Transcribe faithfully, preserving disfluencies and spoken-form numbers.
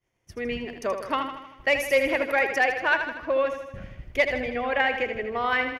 swimming dot com. Thanks, Stephen. Have a great day. Clark, of course, get them in order, get them in line.